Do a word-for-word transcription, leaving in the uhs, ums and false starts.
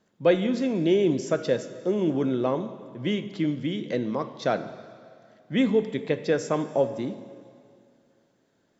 By using names such as Ng Woon Lam, Wee Kim Wee and Mark Chan, we hope to capture some of the